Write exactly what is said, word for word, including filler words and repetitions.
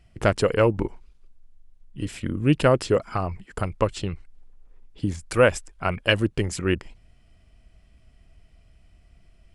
It's at your elbow. If you reach out your arm, you can touch him. He's dressed and everything's ready.